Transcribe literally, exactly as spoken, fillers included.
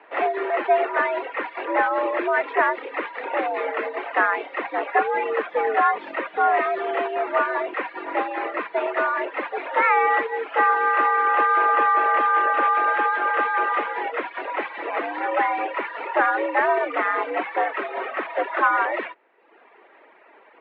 They might no more trust in the sky. They're going to rush for anyone dancing on the sand getting away from the madness of the cause.